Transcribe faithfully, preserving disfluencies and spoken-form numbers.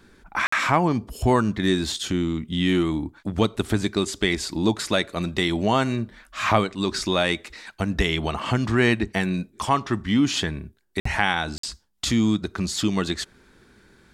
how important it is to you what the physical space looks like on day one, how it looks like on day one hundred, and contribution it has to the consumer's experience.